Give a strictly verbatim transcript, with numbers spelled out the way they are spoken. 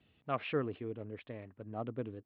Now surely he would understand, but not a bit of it.